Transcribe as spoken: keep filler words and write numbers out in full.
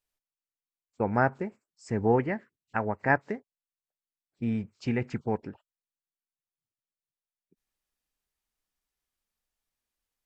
tomate, cebolla, aguacate y chile chipotle.